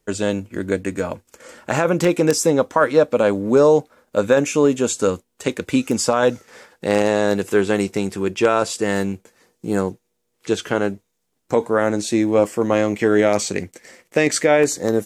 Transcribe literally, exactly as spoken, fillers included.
in, you're good to go. I haven't taken this thing apart yet, but I will eventually, just to take a peek inside, and if there's anything to adjust, and you know, just kind of poke around and see uh, for my own curiosity. Thanks, guys, and if